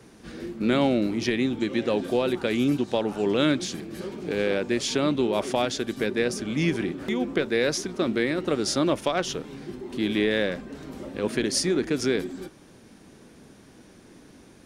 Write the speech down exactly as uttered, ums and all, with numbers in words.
não ingerindo bebida alcoólica, indo para o volante, é, deixando a faixa de pedestre livre. E o pedestre também atravessando a faixa que lhe é, é oferecida, quer dizer,